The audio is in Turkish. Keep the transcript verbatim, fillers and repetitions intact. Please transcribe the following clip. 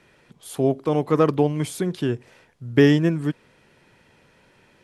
Soğuktan o kadar donmuşsun ki beynin